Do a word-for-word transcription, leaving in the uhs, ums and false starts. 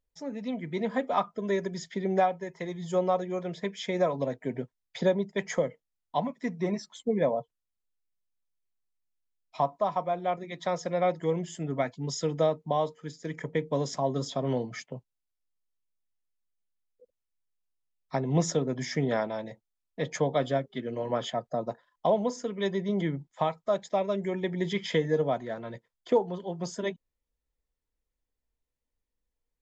aslında dediğim gibi benim hep aklımda ya da biz filmlerde, televizyonlarda gördüğümüz hep şeyler olarak görüyorum. Piramit ve çöl. Ama bir de deniz kısmı bile var. Hatta haberlerde geçen senelerde görmüşsündür belki. Mısır'da bazı turistleri köpek balığı saldırısı falan olmuştu. Hani Mısır'da düşün yani hani. E, çok acayip geliyor normal şartlarda. Ama Mısır bile dediğin gibi farklı açılardan görülebilecek şeyleri var yani hani. Ki o, Mı- o Mısır'a